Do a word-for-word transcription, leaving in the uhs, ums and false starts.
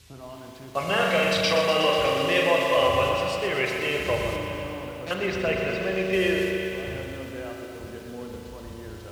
I'm now going to try my luck on the nearby farm where there's a serious deer problem. Andy has taken as many deer